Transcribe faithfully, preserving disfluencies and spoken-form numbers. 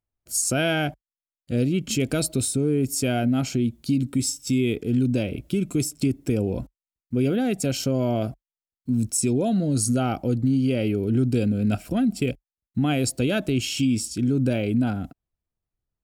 Це річ, яка стосується нашої кількості людей, кількості тилу. Виявляється, що в цілому за однією людиною на фронті має стояти шість людей на